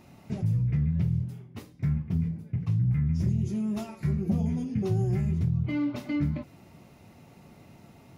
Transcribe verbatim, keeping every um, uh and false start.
Changing rock and roll my mind.